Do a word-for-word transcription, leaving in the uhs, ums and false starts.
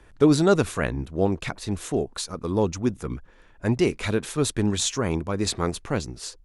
There was another friend, one Captain Fawkes, at the lodge with them, and Dick had at first been restrained by this man's presence.